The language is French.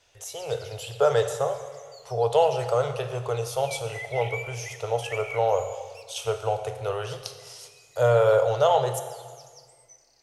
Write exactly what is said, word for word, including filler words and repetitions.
Médecine, je ne suis pas médecin. Pour autant, j'ai quand même quelques connaissances, du coup, un peu plus justement sur le plan, euh, sur le plan technologique. Euh, on a en médecine